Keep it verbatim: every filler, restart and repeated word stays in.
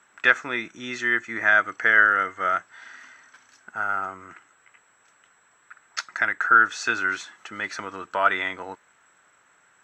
definitely easier if you have a pair of uh, um, kind of curved scissors to make some of those body angles.